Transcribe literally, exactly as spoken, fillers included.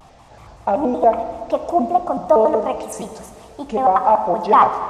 amiga que cumple con todos los requisitos y que va a apoyar